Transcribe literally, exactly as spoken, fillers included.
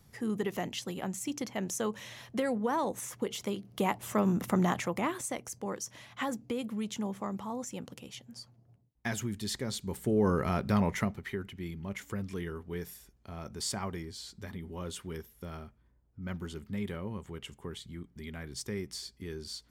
coup that eventually unseated him. So their wealth, which they get from, from natural gas exports, has big regional foreign policy implications. As we've discussed before, uh, Donald Trump appeared to be much friendlier with uh, the Saudis than he was with uh, members of NATO, of which, of course, you, the United States is